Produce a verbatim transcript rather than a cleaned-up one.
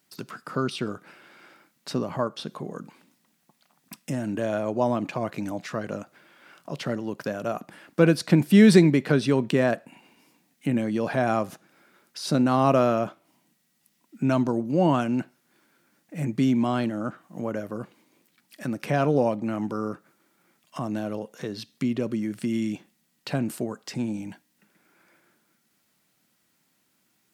the precursor to the harpsichord. And uh, while I'm talking, I'll try to I'll try to look that up. But it's confusing because you'll get, you know, you'll have sonata number one and B minor or whatever, and the catalog number on that is B W V ten fourteen.